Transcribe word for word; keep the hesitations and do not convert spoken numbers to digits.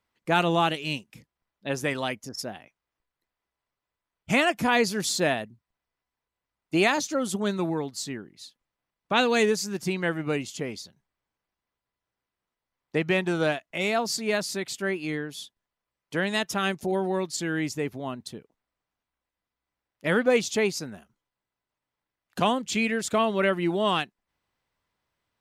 got a lot of ink, as they like to say. Hannah Kaiser said, the Astros win the World Series. By the way, this is the team everybody's chasing. They've been to the A L C S six straight years. During that time, four World Series, they've won two. Everybody's chasing them. Call them cheaters, call them whatever you want.